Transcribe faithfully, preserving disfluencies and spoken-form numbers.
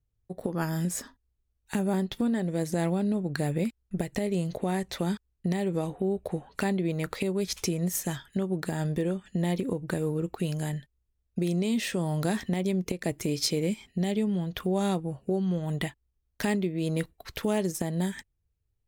Okubanza, abantu boona nibazaarwa n'obugabe batari nkwatwa nari bahuuku kandi baine kuheebwa ekitiinisa n'obugambiro nari obugabe burikwingana. Baine enshonga nari emiteekateekere nari omuntu waabo w'omunda kandi baine kutwarizana